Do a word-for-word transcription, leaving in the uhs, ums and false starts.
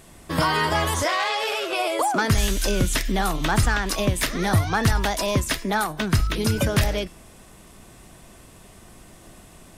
All you gotta say is my name is no, my sign is no, my number is no. Mm, you need to let it